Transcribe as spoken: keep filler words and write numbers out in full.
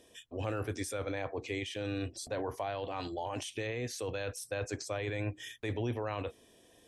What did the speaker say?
one hundred fifty-seven applications that were filed on launch day. So that's that's exciting. They believe around a